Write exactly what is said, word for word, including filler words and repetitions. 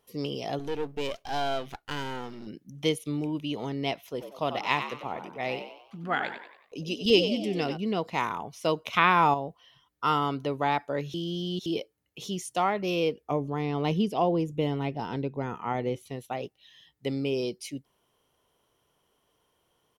me a little bit of um this movie on Netflix called The After Party, right? Right. You, yeah, you do know. You know Cal. So Cal, um, the rapper, he he started around, like, he's always been like an underground artist since like the mid two